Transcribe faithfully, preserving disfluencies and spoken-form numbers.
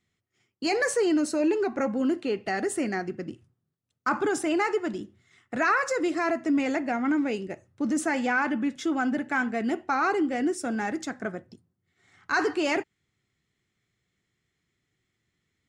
என்ன செய்யணும் சொல்லுங்க பிரபுன்னு கேட்டாரு சேனாதிபதி. அப்புறம் சேனாதிபதி, ராஜ விகாரத்து மேல கவனம் வைங்க, புதுசா யாரு பிட்சு வந்திருக்காங்கன்னு பாருங்கன்னு சொன்னாரு சக்கரவர்த்தி. அதுக்கு